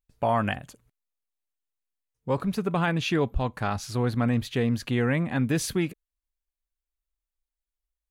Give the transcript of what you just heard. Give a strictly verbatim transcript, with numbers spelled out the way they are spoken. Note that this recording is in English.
Barnett. Welcome to the Behind the Shield podcast. As always, my name's James Gearing, and this week